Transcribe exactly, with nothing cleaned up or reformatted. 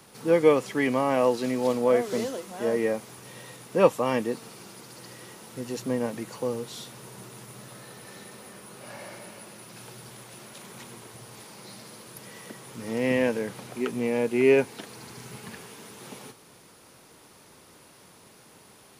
They'll go three miles any one way oh, from. Really? Wow. Yeah, yeah. They'll find it. It just may not be close. Yeah, they're getting the idea.